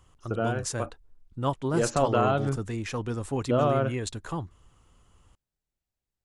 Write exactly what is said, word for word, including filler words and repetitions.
And the monk said, Not less tolerable to thee shall be the forty million years to come.